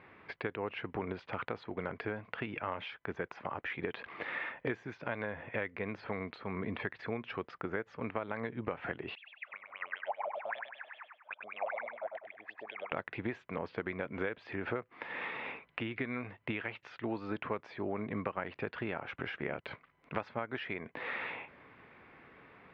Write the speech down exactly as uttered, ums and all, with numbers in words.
Der Deutsche Bundestag das sogenannte Triage-Gesetz verabschiedet. Es ist eine Ergänzung zum Infektionsschutzgesetz und war lange überfällig. Aktivisten aus der Behinderten-Selbsthilfe gegen die rechtslose Situation im Bereich der Triage beschwert. Was war geschehen?